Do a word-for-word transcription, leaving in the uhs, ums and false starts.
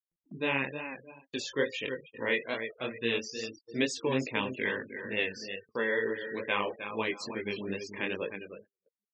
that description, right, of this mystical encounter, this prayers without white supervision, this kind of like